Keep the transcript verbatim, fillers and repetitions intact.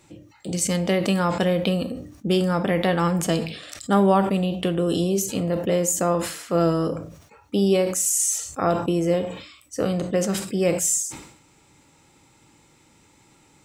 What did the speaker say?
It is entering, operating, being operated on site. Now what we need to do is, in the place of uh, px or pz, so in the place of px,